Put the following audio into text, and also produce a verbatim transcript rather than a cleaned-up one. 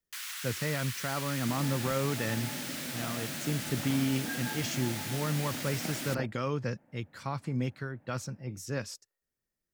Says, hey, I'm traveling, I'm on the road, and you know, it seems to be an issue. More and more places that I go that a coffee maker doesn't exist.